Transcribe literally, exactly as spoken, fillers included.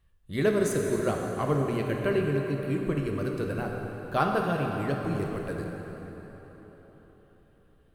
இளவரசர் குர்ராம் அவளுடைய கட்டளைகளுக்கு கீழ்ப்படிய மறுத்ததனால் காந்தகாரின் இழப்பு ஏற்பட்டது.